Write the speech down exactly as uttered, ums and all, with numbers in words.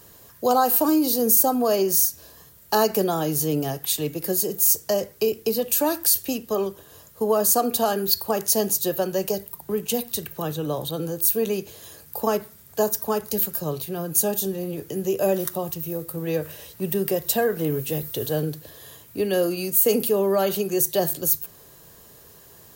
Well, I find it in some ways agonising, actually, because it's uh, it, it attracts people who are sometimes quite sensitive, and they get rejected quite a lot, and it's really quite that's quite difficult, you know. And certainly in, your, in the early part of your career, you do get terribly rejected, and you know you think you're writing this deathless